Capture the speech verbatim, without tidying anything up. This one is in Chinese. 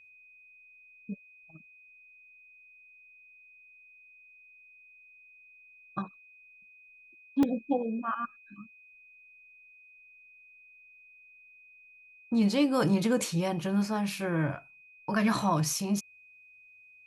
哦，天呐，你这个你这个体验真的算是，我感觉好新鲜。